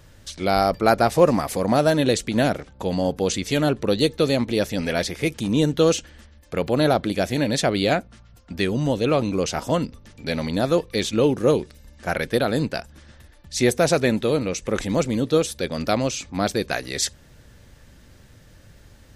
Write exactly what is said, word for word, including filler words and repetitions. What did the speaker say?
La plataforma formada en el Espinar como oposición al proyecto de ampliación de la ese ge quinientos propone la aplicación en esa vía de un modelo anglosajón denominado Slow Road, carretera lenta. Si estás atento, en los próximos minutos te contamos más detalles.